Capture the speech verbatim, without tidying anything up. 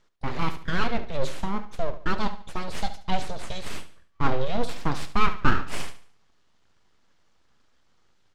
that have either been sold to other transit agencies or used for spare parts.